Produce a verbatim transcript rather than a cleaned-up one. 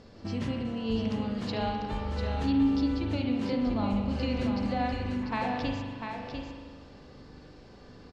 İkinci bölümü yayınlanacak. yirmi ikinci bölümden olan bu görüntüler herkes herkes